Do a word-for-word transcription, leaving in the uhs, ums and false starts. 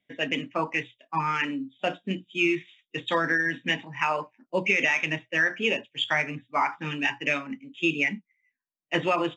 I've been focused on substance use disorders, mental health, opioid agonist therapy, that's prescribing Suboxone, methadone, and Tedian, as well as